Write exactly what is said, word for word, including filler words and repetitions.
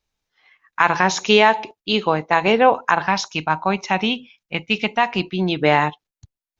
Argazkiak igo eta gero argazki bakoitzari etiketak ipini behar.